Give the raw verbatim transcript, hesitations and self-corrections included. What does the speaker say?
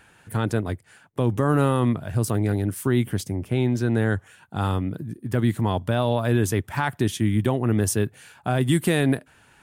content like Bo Burnham, Hillsong Young and Free, Christine Cain's in there, um, W. Kamau Bell. It is a packed issue. You don't want to miss it. Uh, you can